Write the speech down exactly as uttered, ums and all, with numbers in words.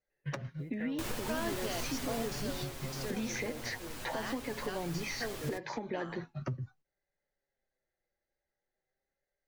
huit rue six cent dix, dix-sept, trois cent quatre-vingt-dix La Tremblade.